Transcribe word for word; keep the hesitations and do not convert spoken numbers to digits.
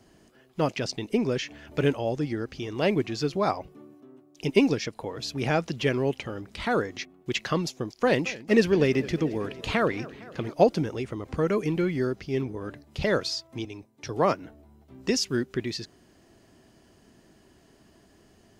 Not just in English, but in all the European languages as well. In English, of course, we have the general term carriage, which comes from French and is related to the word carry, coming ultimately from a Proto-Indo-European word kers, meaning to run. This root produces